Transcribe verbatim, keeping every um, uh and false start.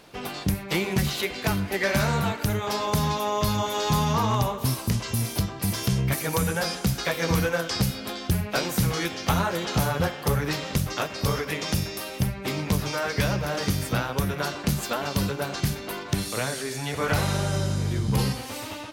این chica e grana cross. Как и модно, как и модно, танцуют пары под аккорды, аккорды. И можно говорить свободно, свободно про жизнь и про любовь.